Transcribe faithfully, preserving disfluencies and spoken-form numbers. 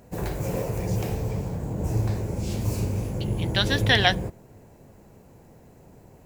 Entonces te la